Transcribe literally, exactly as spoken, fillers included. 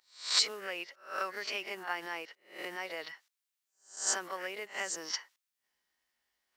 Too late, overtaken by night, benighted. Some belated peasant.